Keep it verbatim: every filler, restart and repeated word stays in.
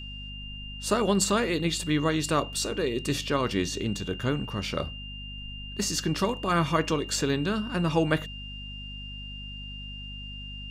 So on site it needs to be raised up so that it discharges into the cone crusher. This is controlled by a hydraulic cylinder and the whole mechanism